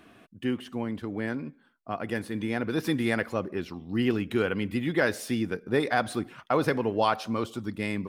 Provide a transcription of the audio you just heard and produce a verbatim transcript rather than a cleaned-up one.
Duke's going to win uh, against Indiana, but this Indiana club is really good. I mean, did you guys see that? They absolutely, I was able to watch most of the game